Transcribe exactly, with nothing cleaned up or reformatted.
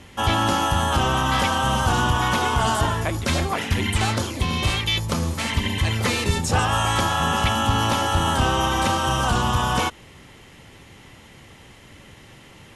Hey, did I like pizza? At feeding time.